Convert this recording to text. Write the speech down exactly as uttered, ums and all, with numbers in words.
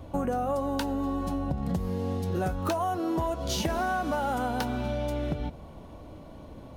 đâu là con một cha mà